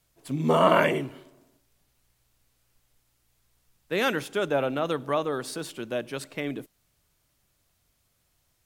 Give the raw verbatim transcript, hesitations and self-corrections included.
It's mine. They understood that another brother or sister that just came to